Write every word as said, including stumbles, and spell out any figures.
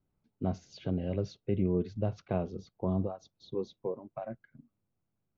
nas janelas superiores das casas quando as pessoas foram para a cama.